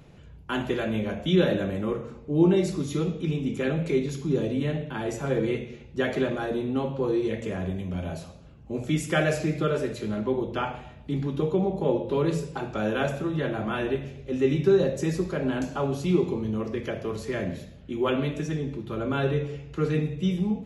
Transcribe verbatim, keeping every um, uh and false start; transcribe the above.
Ante la negativa de la menor, hubo una discusión y le indicaron que ellos cuidarían a esa bebé, ya que la madre no podía quedar en embarazo. Un fiscal adscrito a la seccional Bogotá le imputó como coautores al padrastro y a la madre el delito de acceso carnal abusivo con menor de catorce años. Igualmente se le imputó a la madre proxenetismo